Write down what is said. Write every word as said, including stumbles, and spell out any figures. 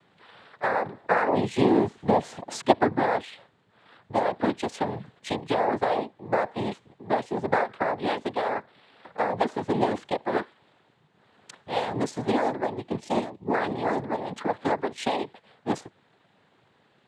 This is the other one. You can see it one is in a triple shape.